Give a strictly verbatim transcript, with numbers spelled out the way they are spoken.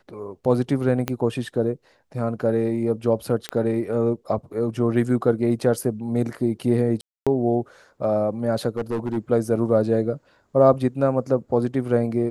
तो पॉजिटिव रहने की कोशिश करे, ध्यान करे, या जॉब सर्च करे। अ, आप अ, जो रिव्यू करके एच आर से मेल किए हैं तो वो अ, मैं आशा करता हूँ कि रिप्लाई ज़रूर आ जाएगा। और आप जितना मतलब पॉजिटिव रहेंगे